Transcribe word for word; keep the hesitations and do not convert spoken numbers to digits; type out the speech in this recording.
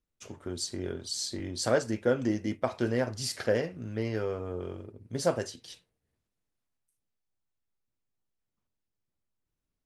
Je trouve que c'est, c'est, ça reste des, quand même des, des partenaires discrets, mais, euh, mais sympathiques.